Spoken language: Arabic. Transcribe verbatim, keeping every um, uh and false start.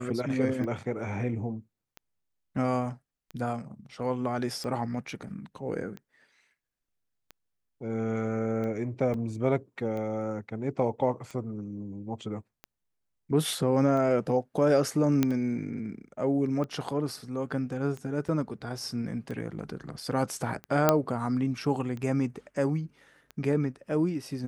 في اسمه الاخر في ايه؟ الاخر اهلهم. اه. ده ما شاء الله عليه الصراحة، الماتش كان قوي أوي. آه انت بالنسبه لك آه كان ايه توقعك اصلا الماتش ده؟ بص، هو انا توقعي اصلا من اول ماتش خالص اللي هو كان تلاتة تلاتة، انا كنت حاسس ان انتر هي اللي هتطلع الصراحة، تستحقها، وكانوا عاملين شغل جامد قوي، جامد قوي السيزون